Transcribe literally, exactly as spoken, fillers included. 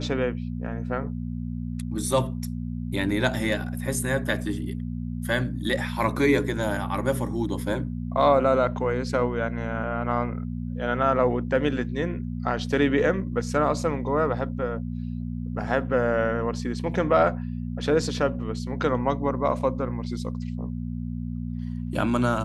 شبابي يعني، فاهم؟ بالظبط. يعني لا هي تحس ان هي بتاعت، فاهم، لا حركيه كده، عربيه فرهوده، فاهم. اه لا لا كويسة أوي يعني. أنا يعني أنا لو قدامي الاتنين هشتري بي إم، بس أنا أصلا من جوايا بحب بحب آه، مرسيدس. ممكن بقى عشان لسه شاب، بس ممكن لما أكبر بقى أفضل مرسيدس أكتر، فاهم؟ يا عم انا